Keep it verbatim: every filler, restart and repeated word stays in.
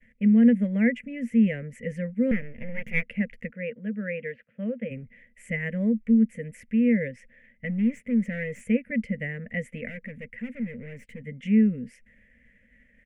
In one of the large museums is a room in which are kept the great liberators' clothing, saddle, boots, and spears, and these things are as sacred to them as the Ark of the Covenant was to the Jews.